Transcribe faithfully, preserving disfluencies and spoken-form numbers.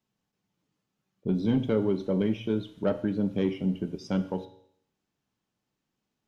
The Junta was Galicia's representation to the Central.